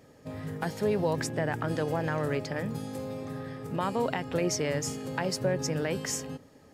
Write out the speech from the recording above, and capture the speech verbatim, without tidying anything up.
are three walks that are under one hour return. Marble at glaciers, icebergs in lakes,